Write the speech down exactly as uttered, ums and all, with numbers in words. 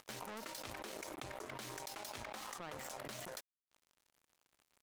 Price at six